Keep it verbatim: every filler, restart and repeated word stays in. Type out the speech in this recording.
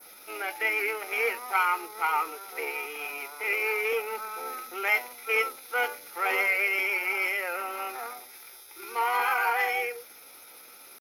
The day you hear Tom Tom speaking, let's hit the trail. My